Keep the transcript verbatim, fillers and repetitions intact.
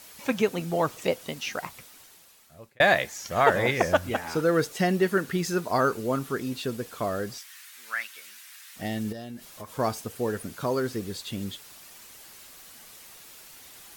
significantly more fit than Shrek. Okay, sorry. Yeah. So there was ten different pieces of art, one for each of the cards. Ranking. And then across the four different colors, they just changed.